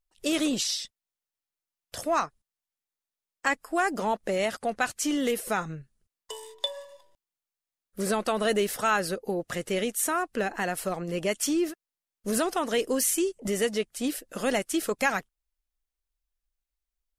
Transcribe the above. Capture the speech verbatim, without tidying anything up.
et riche. trois. À quoi grand-père compare-t-il les femmes? Vous entendrez des phrases au prétérit simple à la forme négative. Vous entendrez aussi des adjectifs relatifs au caractère.